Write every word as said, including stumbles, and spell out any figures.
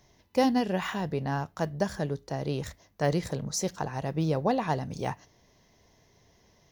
كان الرحابنة قد دخلوا التاريخ تاريخ الموسيقى العربية والعالمية.